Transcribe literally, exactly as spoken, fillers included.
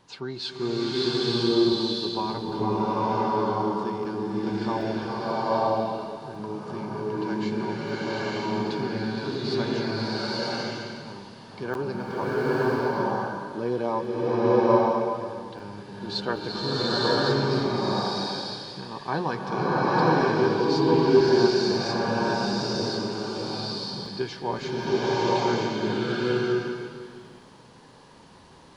three screws into the bottom cowl, the, the cowl, remove the protection of the tuning section, get everything apart, lay it out, and uh, we start the cleaning process. Now, I like to do this dishwashing detergent.